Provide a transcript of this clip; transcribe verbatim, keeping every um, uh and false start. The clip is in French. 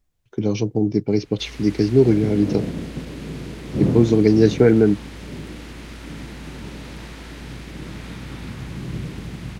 que l'argent pour des paris sportifs et des casinos revient à l'État et pas aux organisations elles-mêmes.